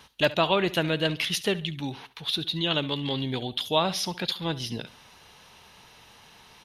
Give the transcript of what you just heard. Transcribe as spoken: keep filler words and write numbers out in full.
La parole est à Madame Christelle Dubos, pour soutenir l'amendement numéro trois cent quatre-vingt-dix-neuf.